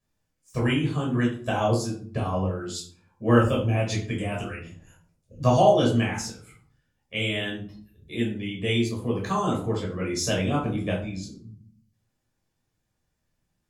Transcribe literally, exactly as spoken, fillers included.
three hundred thousand dollars worth of Magic the Gathering. The hall is massive. And in the days before the con, of course, everybody's setting up and you've got these